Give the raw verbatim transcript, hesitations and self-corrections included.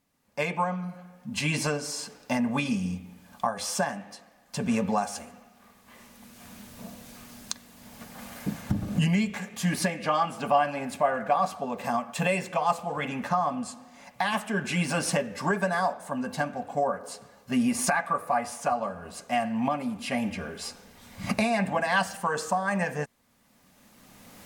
Abram, Jesus, and we are sent to be a blessing. Unique to Saint John's divinely inspired gospel account, today's gospel reading comes after Jesus had driven out from the temple courts the sacrifice sellers and money changers. And when asked for a sign of his